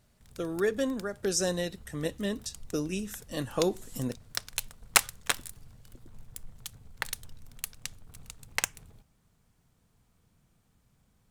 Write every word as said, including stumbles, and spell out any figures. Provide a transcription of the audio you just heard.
The ribbon represented commitment, belief, and hope in the